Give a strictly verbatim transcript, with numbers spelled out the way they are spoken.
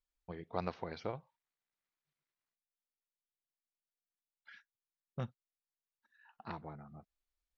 Muy bien, ¿cuándo fue eso? Ah, bueno, no.